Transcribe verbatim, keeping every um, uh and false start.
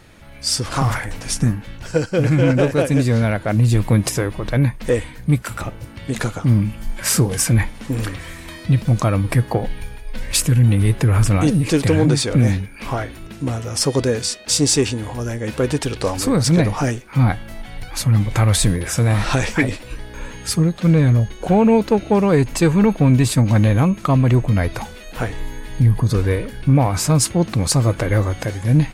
すごいですね、うん、ろくがつにじゅうしちにちからにじゅうくにちということでね、ええ、みっかかんみっかかん、うん、すごいですね、うん、日本からも結構してる人間行ってるはずなんで行ってると思うんですよね、うん、はい、まだそこで新製品の話題がいっぱい出てるとは思うんですけど、そうですね、はい、はい、それも楽しみですね、はいはい、それとね、あのこのところ エイチエフ のコンディションがねなんかあんまり良くないと、はい、いうことで、まあサンスポットも下がったり上がったりでね、